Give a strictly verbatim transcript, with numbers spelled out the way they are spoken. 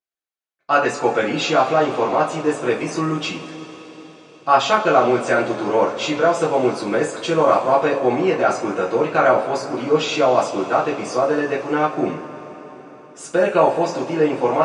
A descoperi și afla informații despre visul lucid. Așa că la mulți ani tuturor și vreau să vă mulțumesc celor aproape o mie de ascultători care au fost curioși și au ascultat episoadele de până acum. Sper că au fost utile informații.